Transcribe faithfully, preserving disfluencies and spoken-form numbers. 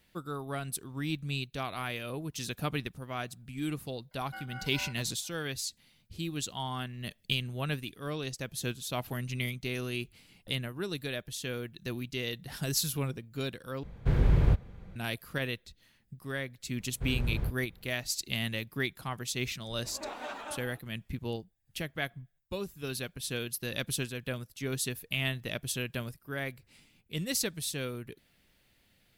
Asperger runs readme dot io, which is a company that provides beautiful documentation as a service. He was on in one of the earliest episodes of Software Engineering Daily in a really good episode that we did. This is one of the good early, and I credit Greg to just being a great guest and a great conversationalist. So I recommend people check back both of those episodes, the episodes I've done with Joseph and the episode I've done with Greg. In this episode,